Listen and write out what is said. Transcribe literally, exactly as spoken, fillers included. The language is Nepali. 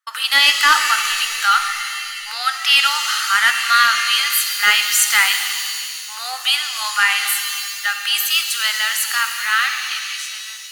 अभिनयका अतिरिक्त मोन्टेरो भारतमा विल्स लाइफस्टाइल, मोबिल मोबाइल्स र पीसी ज्वेलर्सका ब्रान्ड